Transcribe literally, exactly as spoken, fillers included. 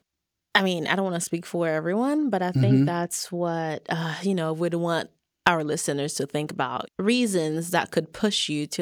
I mean, I don't want to speak for everyone, but I think mm-hmm. that's what, uh, you know, we'd want our listeners to think about. Reasons that could push you to